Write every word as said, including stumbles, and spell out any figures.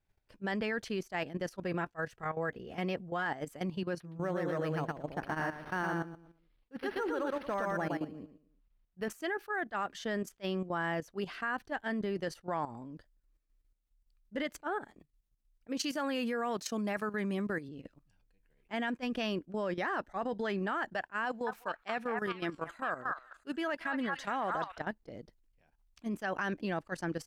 Monday or Tuesday, and this will be my first priority. And it was, and he was really, really, really helpful to us. Um, it was just a little startling. The Center for Adoptions thing was, we have to undo this wrong, but it's fun. I mean, she's only a year old. She'll never remember you. And I'm thinking, well, yeah, probably not, but I will forever remember her. It would be like having your child abducted. Yeah. And so I'm, you know, of course, I'm just